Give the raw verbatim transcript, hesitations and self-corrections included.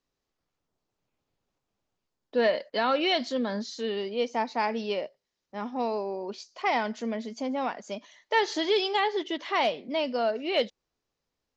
对，然后月之门是月下沙利，然后太阳之门是千千晚星，但实际应该是去太那个月